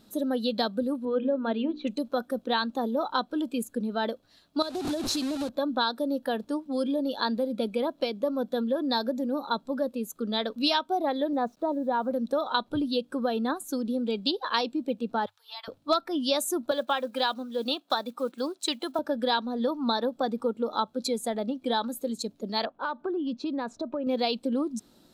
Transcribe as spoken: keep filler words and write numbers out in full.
అవసరమయ్యే డబ్బులు ఊర్లో మరియు చుట్టుపక్క ప్రాంతాల్లో అప్పులు తీసుకునేవాడు. మొదట్లో చిన్న మొత్తం బాగానే కడుతూ ఊర్లోని అందరి దగ్గర పెద్ద మొత్తంలో నగదును అప్పుగా తీసుకున్నాడు. వ్యాపారాల్లో నష్టాలు రావడంతో అప్పులు ఎక్కువైనా సూర్యం రెడ్డి ఐపీ పెట్టి పారిపోయాడు. ఒక ఎస్ ఉప్పలపాడు గ్రామంలోనే పది కోట్లు, చుట్టుపక్క గ్రామాల్లో మరో పది కోట్లు అప్పు చేశాడని గ్రామస్తులు చెప్తున్నారు. అప్పులు ఇచ్చి నష్టపోయిన రైతులు